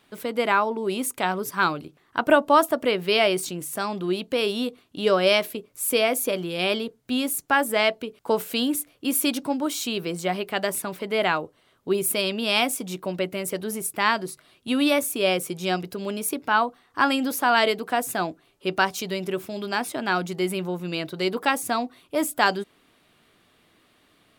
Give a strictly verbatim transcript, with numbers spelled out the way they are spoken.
do federal Luiz Carlos Rauli. A proposta prevê a extinção do I P I, I O F, C S L L, PIS, PASEP, COFINS e C I D Combustíveis de arrecadação federal, o I C M S de competência dos estados e o I S S de âmbito municipal, além do salário educação, repartido entre o Fundo Nacional de Desenvolvimento da Educação, estados